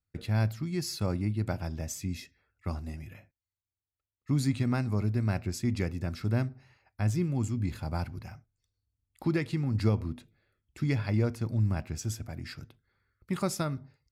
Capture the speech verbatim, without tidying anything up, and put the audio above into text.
حرکت روی سایه بغل دستیش راه نمیره. روزی که من وارد مدرسه جدیدم شدم از این موضوع بیخبر بودم. کودکیم اونجا بود، توی حیاط اون مدرسه سپری شد. میخواستم